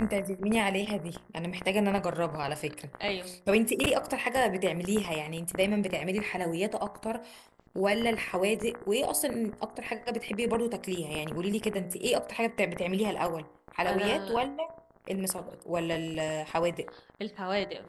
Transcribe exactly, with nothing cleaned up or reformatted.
تعزميني عليها دي، انا محتاجه ان انا اجربها على فكره. ايوه. طب انت ايه اكتر حاجه بتعمليها؟ يعني انت دايما بتعملي الحلويات اكتر ولا الحوادق؟ وايه اصلا اكتر حاجه بتحبي برضو تاكليها؟ يعني قولي لي كده، انت ايه اكتر حاجه بتع- بتعمليها الاول؟ حلويات انا ولا المسقط ولا الحوادق؟ الفوادق